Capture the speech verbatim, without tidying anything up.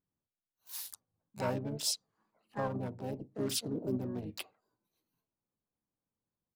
Divers found a body person on the lake.